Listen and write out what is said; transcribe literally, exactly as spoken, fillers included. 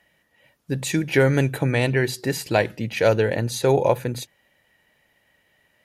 The two German commanders disliked each other and so often